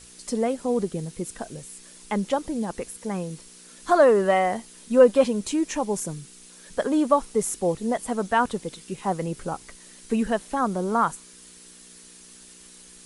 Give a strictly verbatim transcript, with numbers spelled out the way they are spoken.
to lay hold again of his cutlass, and jumping up exclaimed, "Hullo there! You are getting too troublesome. But leave off this sport, and let's have a bout of it if you have any pluck, for you have found the last